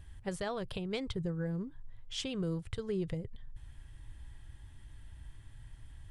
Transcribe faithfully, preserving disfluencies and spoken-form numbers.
As Ella came into the room, she moved to leave it.